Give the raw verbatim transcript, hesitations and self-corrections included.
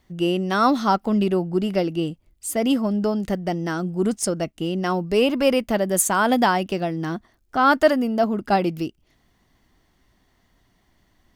ಗೆ ನಾವ್ ಹಾಕೊಂಡಿರೋ ಗುರಿಗಳ್ಗೆ ಸರಿಹೊಂದೋಂಥದ್ದನ್ನ ಗುರುತ್ಸೋದಕ್ಕೆ ನಾವ್ ಬೇರ್ಬೇರೆ ಥರದ ಸಾಲದ ಆಯ್ಕೆಗಳ್ನ ಕಾತರದಿಂದ ಹುಡುಕಾಡಿದ್ವಿ.